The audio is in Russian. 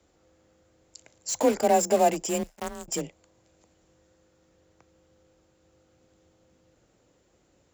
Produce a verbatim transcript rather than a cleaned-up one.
Сколько раз говорить, я не хранитель.